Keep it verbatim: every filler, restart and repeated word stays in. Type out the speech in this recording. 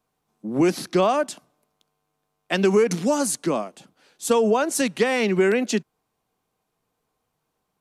with God, and the Word was God. So once again, we're into